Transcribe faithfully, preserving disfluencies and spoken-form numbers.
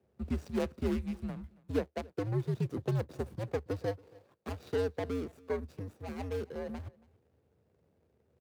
vysvět její význam. Jo, tak to můžu říct úplně přesně, protože až tady skončím s vámi na